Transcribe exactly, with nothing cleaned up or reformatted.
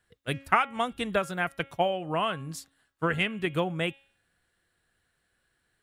Like, Todd Monken doesn't have to call runs for him to go make